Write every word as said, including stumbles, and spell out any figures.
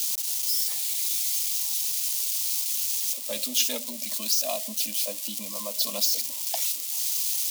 Verbreitungsschwerpunkt die größte Artenvielfalt liegen im Amazonasbecken.